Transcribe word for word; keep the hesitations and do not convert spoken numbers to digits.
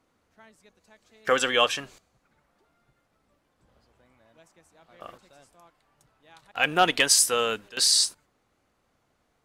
Tries to get the tech chase. Covers every option. Uh, I'm not against the this